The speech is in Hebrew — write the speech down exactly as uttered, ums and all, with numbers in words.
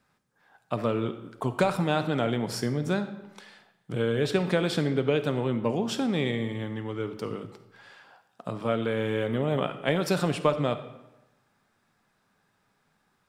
אבל כל כך מעט מנהלים עושים את זה, ויש גם כאלה שאני מדבר איתם ואומרים, ברור שאני אני מודה בטעויות, אבל אני אומר להם, האם יוצא לך משפט מה...